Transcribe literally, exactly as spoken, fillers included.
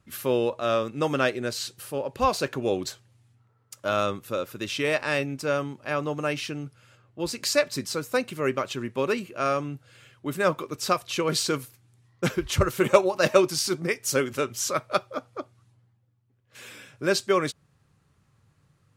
for uh, nominating us for a Parsec Award um, for, for this year, and um, our nomination was accepted. So thank you very much, everybody. Um, we've now got the tough choice of trying to figure out what the hell to submit to them. So let's be honest.